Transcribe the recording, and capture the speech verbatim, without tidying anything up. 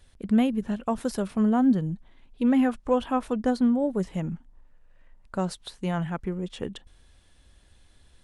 It may be that officer from London. He may have brought half a dozen more with him," gasped the unhappy Richard.